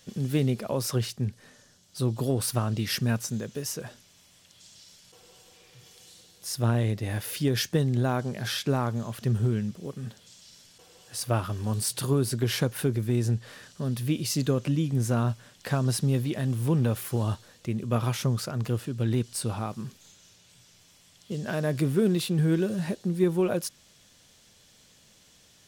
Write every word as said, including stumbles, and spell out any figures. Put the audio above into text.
wenig ausrichten, so groß waren die Schmerzen der Bisse. Zwei der vier Spinnen lagen erschlagen auf dem Höhlenboden. Es waren monströse Geschöpfe gewesen, und wie ich sie dort liegen sah, kam es mir wie ein Wunder vor, den Überraschungsangriff überlebt zu haben. In einer gewöhnlichen Höhle hätten wir wohl als